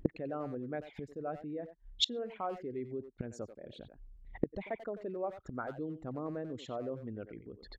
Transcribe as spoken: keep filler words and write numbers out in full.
الكلام والمدح في الثلاثية. شنو الحال في ريبوت برنس اوف بيرجا؟ التحكم في الوقت معدوم تماما وشالوه من الريبوت.